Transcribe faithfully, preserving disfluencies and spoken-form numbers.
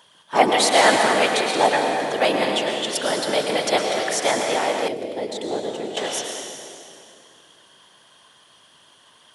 I understand from Rachel's letter that the Raymond Church is going to make an attempt to extend the idea of the pledge to other churches.